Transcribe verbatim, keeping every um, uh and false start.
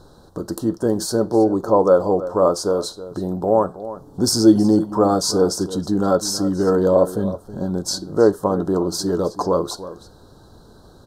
But to keep things simple, we call that whole process being born. This is a unique process that you do not see very often, and it's very fun to be able to see it up close.